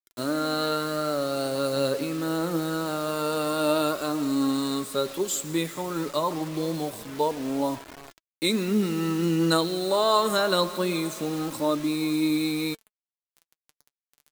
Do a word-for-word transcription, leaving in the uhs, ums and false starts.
ماء فتصبح الأرض مخضرة إن الله لطيف خبير